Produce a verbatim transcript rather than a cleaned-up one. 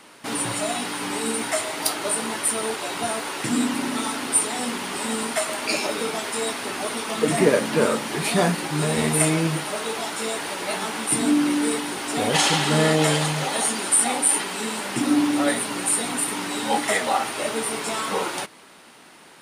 Get up the champagne. That's the name. Okay, bye.